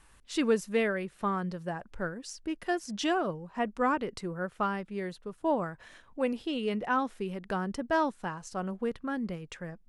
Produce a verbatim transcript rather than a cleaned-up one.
She was very fond of that purse because Joe had brought it to her five years before, when he and Alfie had gone to Belfast on a Whit Monday trip.